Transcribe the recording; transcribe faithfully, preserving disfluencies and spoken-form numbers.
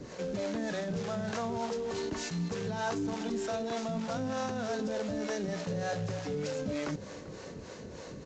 Primer hermano, la sonrisa de mamá al verme deletrear.